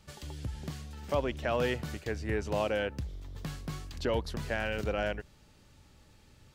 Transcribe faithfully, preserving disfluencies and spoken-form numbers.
Probably Kelly, because he has a lot of jokes from Canada that I understand.